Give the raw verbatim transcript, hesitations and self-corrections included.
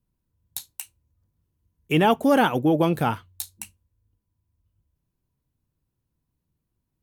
Ina koren agogonka?